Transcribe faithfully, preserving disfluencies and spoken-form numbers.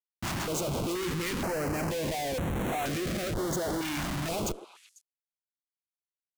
There's a big hit for a number of our uh, new partners that we met